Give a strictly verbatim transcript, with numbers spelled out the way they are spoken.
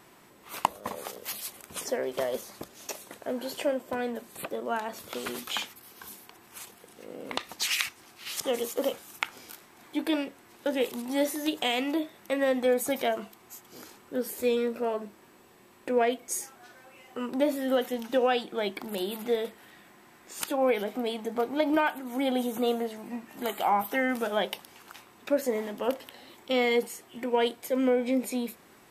Sorry guys, I'm just trying to find the, the last page. Um, there it is. Okay, you can. Okay, this is the end, and then there's like a this thing called Dwight's. Um, this is like the Dwight like made the story, like made the book. Like not really his name is like author, but like the person in the book, and it's Dwight's Emergency